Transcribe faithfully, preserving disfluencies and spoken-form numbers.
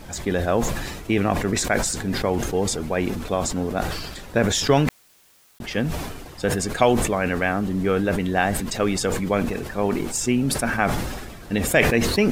vascular health, even after risk factors are controlled for, so weight and class and all of that. They have a strong function. So if there's a cold flying around and you're living life and tell yourself you won't get the cold, it seems to have an effect. They think